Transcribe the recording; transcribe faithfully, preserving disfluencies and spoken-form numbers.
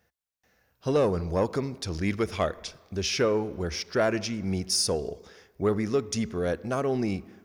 Hello and welcome to Lead with Heart, the show where strategy meets soul, where we look deeper at not only